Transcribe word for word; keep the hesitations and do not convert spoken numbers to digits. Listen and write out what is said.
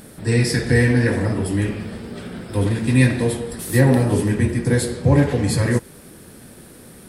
D S P M diagonal dos mil, dos mil quinientos diagonal dos mil veintitrés por el comisario